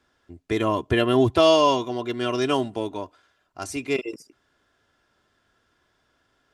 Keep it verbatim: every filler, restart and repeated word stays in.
pero, pero me gustó como que me ordenó un poco. Así que